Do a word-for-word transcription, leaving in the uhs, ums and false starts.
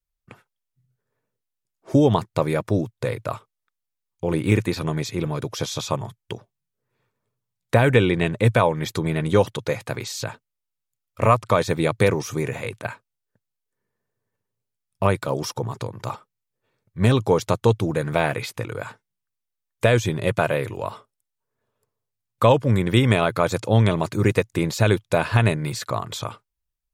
Huomattavia puutteita oli irtisanomisilmoituksessa sanottu. Täydellinen epäonnistuminen johtotehtävissä. Ratkaisevia perusvirheitä. Aika uskomatonta. Melkoista totuuden vääristelyä. Täysin epäreilua. Kaupungin viimeaikaiset ongelmat yritettiin sälyttää hänen niskaansa.